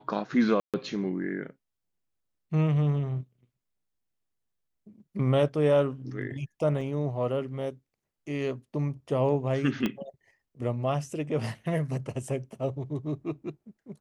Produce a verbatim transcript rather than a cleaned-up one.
काफी ज्यादा अच्छी मूवी है। हम्म हम्म हम्म। मैं तो यार वही। देखता नहीं हूँ हॉरर में। ये तुम चाहो भाई तो मैं ब्रह्मास्त्र के बारे में बता सकता हूँ।